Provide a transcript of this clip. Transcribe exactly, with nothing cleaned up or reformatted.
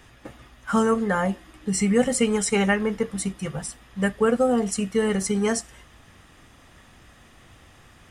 Hollow Knight recibió reseñas generalmente positivas, de acuerdo al sitio de reseñas